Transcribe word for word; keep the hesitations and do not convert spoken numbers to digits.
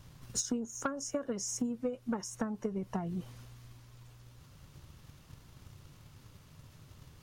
Su infancia recibe bastante detalle.